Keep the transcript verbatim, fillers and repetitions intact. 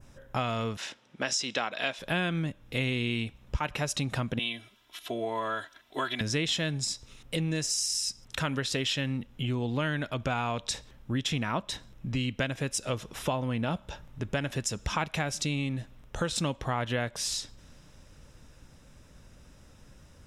of Messy dot f m, a podcasting company for organizations. In this conversation, you'll learn about reaching out, the benefits of following up, the benefits of podcasting, personal projects,